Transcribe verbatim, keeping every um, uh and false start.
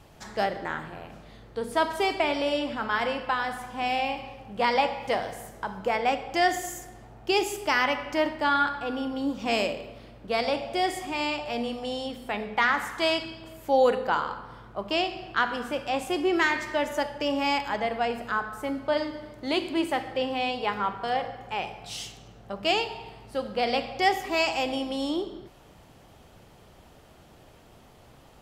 करना है। तो सबसे पहले हमारे पास है गैलेक्टस। अब गैलेक्टस किस कैरेक्टर का एनिमी है? गैलेक्टस है एनिमी फैंटास्टिक फोर का। ओके, आप इसे ऐसे भी मैच कर सकते हैं, अदरवाइज आप सिंपल लिख भी सकते हैं यहाँ पर H। ओके, सो गैलेक्टस है एनिमी